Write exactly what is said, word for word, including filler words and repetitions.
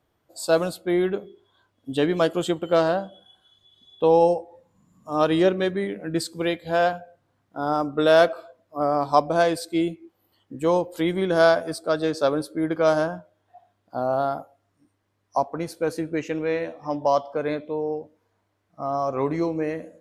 Seven speed जेबी Microshift का है। तो रियर में भी डिस्क ब्रेक है, ब्लैक हब है इसकी। जो फ्री व्हील है इसका जो सेवन स्पीड का है। आ, अपनी स्पेसिफिकेशन में हम बात करें तो रोडियो में